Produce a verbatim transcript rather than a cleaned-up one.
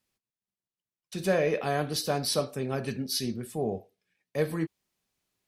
Today I understand something I didn't see before. Every